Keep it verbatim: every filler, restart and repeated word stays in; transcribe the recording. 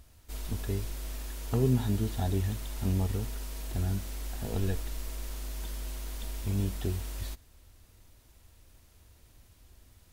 اوكي. اول ما هندوس عليها هنمرر، تمام، هيقولك you need to